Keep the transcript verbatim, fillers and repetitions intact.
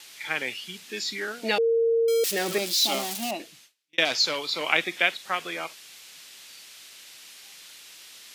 kind of heat this year. No, no big summer so, hit. Yeah, so so I think that's probably up.